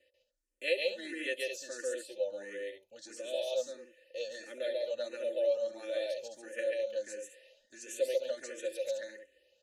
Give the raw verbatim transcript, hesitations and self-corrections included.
Angry gets his first Super Bowl ring, which is awesome. And I'm not going to go down that road on why it's cool for him, because there's so many coaches that turn.